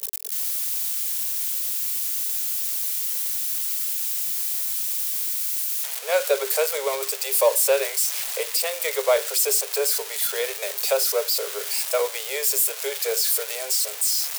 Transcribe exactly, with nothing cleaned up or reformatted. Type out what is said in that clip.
Note that because we went with the default settings, a ten gigabyte persistent disk will be created named Test Web Server that will be used as the boot disk for the instance.